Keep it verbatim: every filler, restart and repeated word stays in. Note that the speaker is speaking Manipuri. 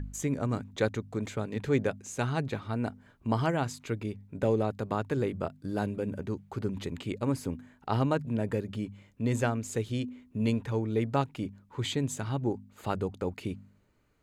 ꯂꯤꯁꯤꯡ ꯑꯃ ꯆꯥꯇ꯭ꯔꯨꯛ ꯀꯨꯟꯊ꯭ꯔꯥ ꯅꯤꯊꯣꯏꯗ ꯁꯥꯍ ꯖꯍꯥꯟꯅ ꯃꯍꯥꯔꯥꯁꯇ꯭ꯔꯒꯤ ꯗꯧꯂꯥꯇꯥꯕꯥꯗꯇ ꯂꯩꯕ ꯂꯥꯟꯕꯟ ꯑꯗꯨ ꯈꯨꯗꯨꯝ ꯆꯟꯈꯤ ꯑꯃꯁꯨꯡ ꯑꯍꯃꯗꯅꯒꯔꯒꯤ ꯅꯤꯖꯥꯝ ꯁꯥꯍꯤ ꯅꯤꯡꯊꯧ ꯂꯩꯕꯥꯛꯀꯤ ꯍꯨꯁꯦꯟ ꯁꯥꯍꯕꯨ ꯐꯥꯗꯣꯛ ꯇꯧꯈꯤ꯫